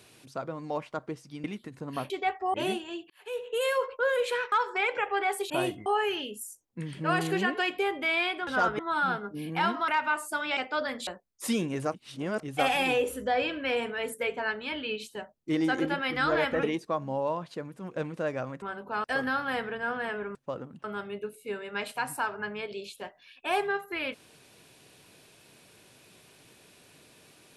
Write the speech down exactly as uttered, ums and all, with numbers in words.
sabe? A morte tá perseguindo ele, tentando matar. E depois, ei, ei, ei, eu, eu já salvei pra poder assistir depois. Uhum. Eu acho que eu já tô entendendo, nome, mano. Uhum. É uma gravação e é toda antiga. Sim, exatamente. É, esse daí mesmo, esse daí tá na minha lista. Ele, Só que ele, eu também não lembro. Até com a morte, é muito, é muito legal. Muito... Mano, qual... eu não lembro, não lembro Foda, o nome do filme, mas tá salvo na minha lista. Ei, meu filho.